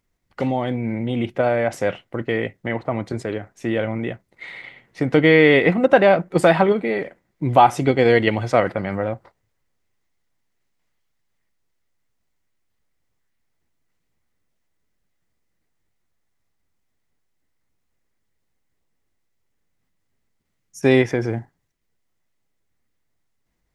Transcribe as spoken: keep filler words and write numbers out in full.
como en mi lista de hacer, porque me gusta mucho, en serio, sí, algún día. Siento que es una tarea, o sea, es algo que básico que deberíamos de saber también, ¿verdad? Sí, sí, sí.